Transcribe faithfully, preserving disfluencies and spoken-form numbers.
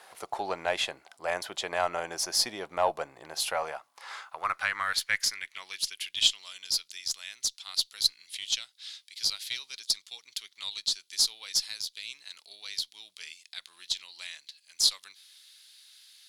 the Kulin Nation, lands which are now known as the City of Melbourne in Australia. I want to pay my respects and acknowledge the traditional owners of these lands, past, present and future, because I feel that it's important to acknowledge that this always has been and always will be Aboriginal land and sovereign.